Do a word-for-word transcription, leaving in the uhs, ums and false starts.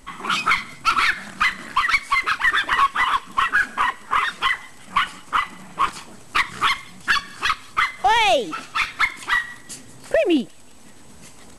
Oi! Creamy!